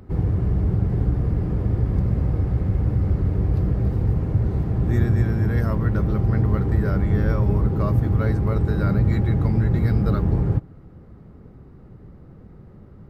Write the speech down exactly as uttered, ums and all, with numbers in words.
धीरे धीरे धीरे यहाँ पे डेवलपमेंट बढ़ती जा रही है और काफ़ी प्राइस बढ़ते जा रहे हैं गेटेड कम्युनिटी के अंदर। आपको